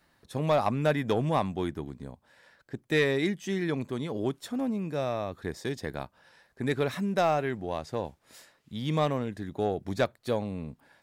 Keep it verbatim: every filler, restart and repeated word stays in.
정말 앞날이 너무 안 보이더군요. 그때 일주일 용돈이 오천 원인가 그랬어요, 제가. 근데 그걸 한 달을 모아서 이만 원을 들고 무작정